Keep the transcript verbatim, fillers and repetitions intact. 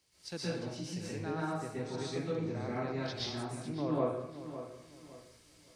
C D dva tisíce jedenáct jako světový rádia třináctý rok.